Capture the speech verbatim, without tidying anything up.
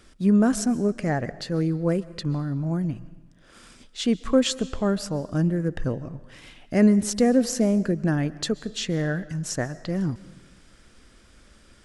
You mustn't look at it till you wake tomorrow morning." She pushed the parcel under the pillow, and instead of saying good night, took a chair and sat down.